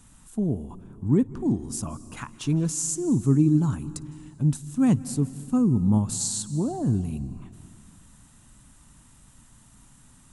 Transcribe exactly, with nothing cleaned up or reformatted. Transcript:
For ripples are catching a silvery light, and threads of foam are swirling.